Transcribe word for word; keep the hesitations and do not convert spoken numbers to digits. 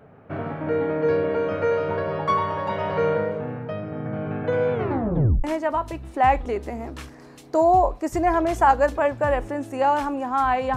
जब आप एक फ्लैट लेते हैं तो किसी ने हमें सागर पर्ल का रेफरेंस दिया और हम यहाँ आए।